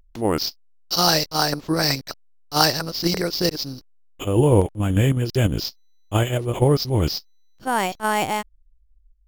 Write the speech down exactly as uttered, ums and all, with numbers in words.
Voice. Hi, I'm Frank. I am a senior citizen. Hello, my name is Dennis. I have a hoarse voice. Hi, I am